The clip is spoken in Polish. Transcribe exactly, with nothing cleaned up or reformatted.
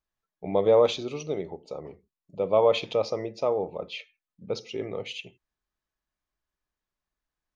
Umawiała się z różnymi chłopcami, dawała się czasami całować, bez przyjemności.